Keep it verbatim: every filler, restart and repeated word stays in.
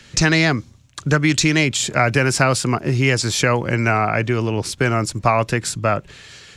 ten a m W T N H, uh, Dennis House, he has a show, and uh, I do a little spin on some politics about